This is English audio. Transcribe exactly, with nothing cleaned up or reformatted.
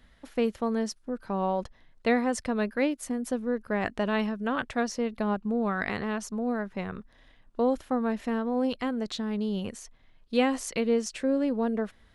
faithfulness were called, there has come a great sense of regret that I have not trusted God more and asked more of him, both for my family and the Chinese. Yes, it is truly wonderful